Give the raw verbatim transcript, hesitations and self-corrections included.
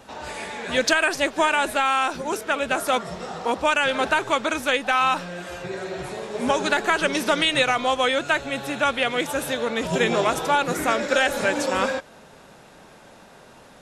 Jučerašnjeg poraza uspjeli da se oporavimo tako brzo i da, mogu da kažem, izdominiramo ovoj utakmici i dobijemo ih sa sigurnih tri nula. Stvarno sam presrećna.